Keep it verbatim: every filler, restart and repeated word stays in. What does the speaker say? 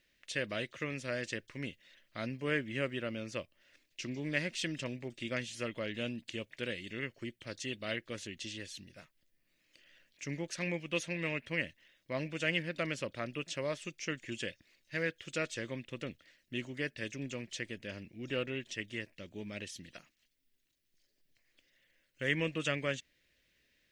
업체 마이크론사의 제품이 안보의 위협이라면서 중국 내 핵심 정부 기관시설 관련 기업들에 이를 구입하지 말 것을 지시했습니다. 중국 상무부도 성명을 통해 왕 부장이 회담에서 반도체와 수출 규제, 해외 투자 재검토 등 미국의 대중정책에 대한 우려를 제기했다고 말했습니다. 레이몬도 장관